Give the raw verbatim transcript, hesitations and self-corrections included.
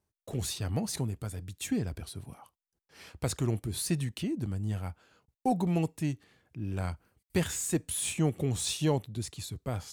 consciemment si on n'est pas habitué à l'apercevoir. Parce que l'on peut s'éduquer de manière à augmenter la perception consciente de ce qui se passe